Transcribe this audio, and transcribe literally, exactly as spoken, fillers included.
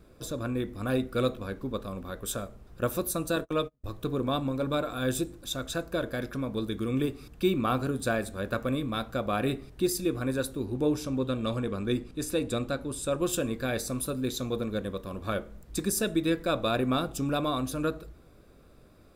भन्ने भनाई गलत भएको बताउनु भएको छ। रफत सञ्चार क्लब भक्तपुरमा मंगलबार आयोजित साक्षात्कार कार्यक्रममा बोल्दै गुरुङले केही मागहरू जायज भए तापनि मागका बारे केसीले भने जस्तो हुबहु सम्बोधन नहुने भन्दै यसलाई जनताको सर्वोच्च निकाय संसदले सम्बोधन गर्ने बताउनु भयो। चिकित्सा विधेयकका बारेमा जुम्लामा अनसनरत